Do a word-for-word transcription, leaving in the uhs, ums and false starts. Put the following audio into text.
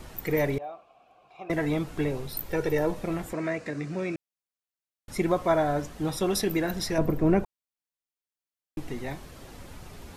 crearía, generaría empleos. Trataría de buscar una forma de que el mismo dinero sirva para no solo servir a la sociedad, porque una cosa ¿ya?